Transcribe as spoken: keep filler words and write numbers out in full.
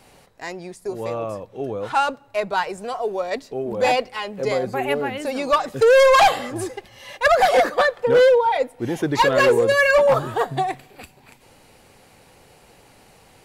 and you still wow. failed. Oh well. Herb Eba is not a word. Oh well. Bed and dead. But Eba is so you got three words. Eba, you got three yep. words. We didn't say dictionary words. Eba is not a word.